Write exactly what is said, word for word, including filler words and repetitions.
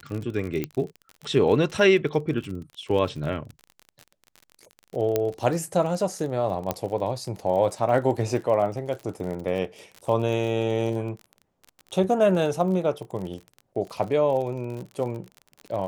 강조된 게 있고 혹시 어느 타입의 커피를 좀 좋아하시나요? 어, 바리스타를 하셨으면 아마 저보다 훨씬 더 잘 알고 계실 거라는 생각도 드는데, 저는 최근에는 산미가 조금 있고 가벼운 좀 어,